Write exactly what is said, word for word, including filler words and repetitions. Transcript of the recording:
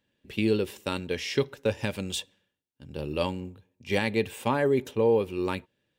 The peal of thunder shook the heavens, and a long, jagged, fiery claw of light